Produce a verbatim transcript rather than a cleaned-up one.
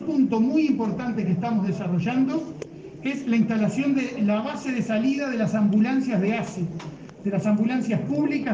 punto muy importante que estamos desarrollando es la instalación de la base de salida de las ambulancias de A C E, de las ambulancias públicas